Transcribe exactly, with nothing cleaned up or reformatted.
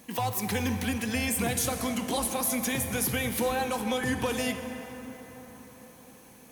Die Warzen können Blinde lesen, Herzschlag und du brauchst fast Synthesen, deswegen vorher nochmal überlegen.